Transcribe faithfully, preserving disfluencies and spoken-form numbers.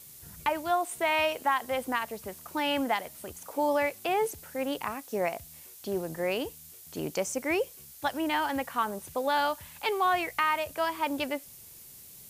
I will say that this mattress's claim that it sleeps cooler is pretty accurate. Do you agree? Do you disagree? Let me know in the comments below. And while you're at it, go ahead and give this